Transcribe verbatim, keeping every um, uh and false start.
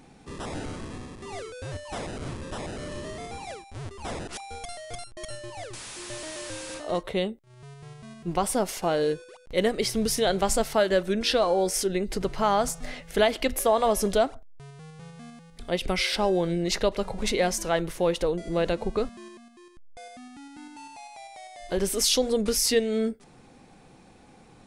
Okay. Wasserfall. Erinnert mich so ein bisschen an Wasserfall der Wünsche aus Link to the Past. Vielleicht gibt es da auch noch was unter. Aber ich mal schauen. Ich glaube, da gucke ich erst rein, bevor ich da unten weiter gucke. Weil das ist schon so ein bisschen...